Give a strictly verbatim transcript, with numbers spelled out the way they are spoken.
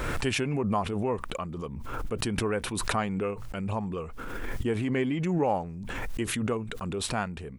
Titian would not have worked under them, but Tintoret was kinder and humbler. Yet he may lead you wrong if you don't understand him.